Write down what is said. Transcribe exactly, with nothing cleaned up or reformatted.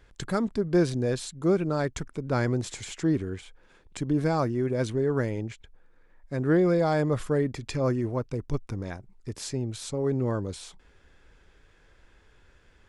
To come to business, Good and I took the diamonds to Streeter's, to be valued as we arranged, and really I am afraid to tell you what they put them at. It seems so enormous.